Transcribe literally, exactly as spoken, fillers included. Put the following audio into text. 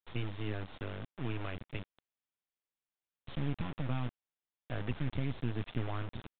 easy as uh, we might think. So we talked about uh, different cases if you want